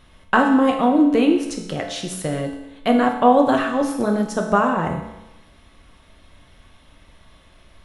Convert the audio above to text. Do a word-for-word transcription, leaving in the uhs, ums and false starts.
"I've my own things to get," she said, "and I've all the house linen to buy."